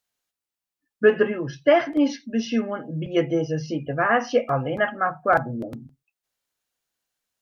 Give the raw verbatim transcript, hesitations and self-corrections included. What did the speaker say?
Bedriuwstechnysk besjoen biedt dizze situaasje allinnich mar foardielen.